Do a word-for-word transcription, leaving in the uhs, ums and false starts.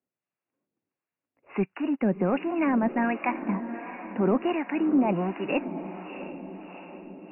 すっきりと上品な甘さを生かしたとろけるプリンが人気です。